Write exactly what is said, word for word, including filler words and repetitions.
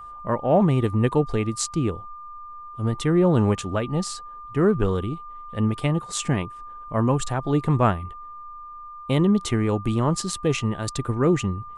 are all made of nickel-plated steel, a material in which lightness, durability, and mechanical strength are most happily combined, and a material beyond suspicion as to corrosion